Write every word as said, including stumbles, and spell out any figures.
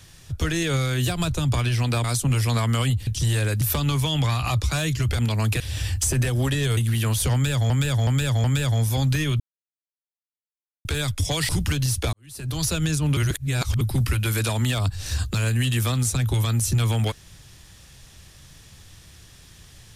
Appelé euh, hier matin par les gendarmes de gendarmerie liée à la fin novembre à après, que l'opération dans l'enquête s'est déroulée euh, Aiguillon-sur-Mer, en mer, en mer, en mer, en Vendée, au père proche, couple disparu. C'est dans sa maison de Le Gard. Le couple devait dormir dans la nuit du vingt-cinq au vingt-six novembre.